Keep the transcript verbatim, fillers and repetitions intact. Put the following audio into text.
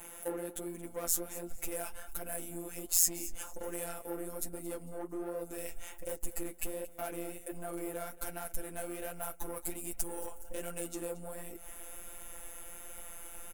Uretwo Universal Healthcare kana U H C uria uri hotithagia mundu wothe etikirike ari na wira kana atari na wira na akorwo akirigitwo. Ino ni njira imwe